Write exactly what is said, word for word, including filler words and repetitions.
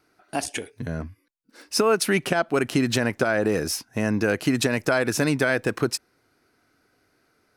That's true. Yeah. So let's recap what a ketogenic diet is. And a ketogenic diet is any diet that puts